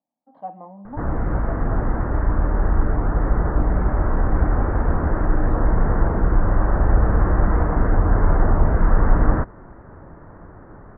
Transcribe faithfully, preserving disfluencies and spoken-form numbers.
Notre amendement.